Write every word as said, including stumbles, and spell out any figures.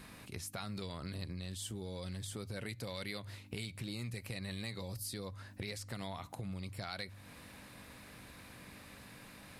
che stando nel, nel, suo, nel suo territorio e il cliente che è nel negozio riescano a comunicare.